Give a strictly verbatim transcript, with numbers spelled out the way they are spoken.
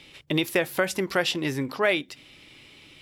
And if their first impression isn't great,